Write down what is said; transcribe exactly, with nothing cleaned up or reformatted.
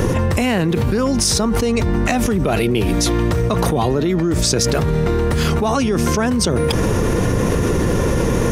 and build something everybody needs, a quality roof system. While your friends are